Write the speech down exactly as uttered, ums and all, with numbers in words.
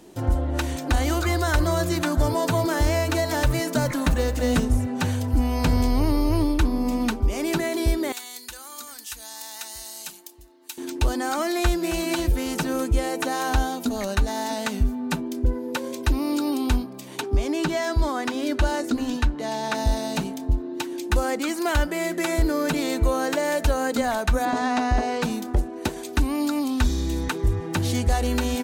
Now you be my nose if you come up for my head, girl, I feel start to break grace. Mm-hmm. Many, many men don't try, but now only me fit to get out for life. Mm-hmm. Many get money pass me die, but this my baby no they collect all their bribe. Mm-hmm. She carry me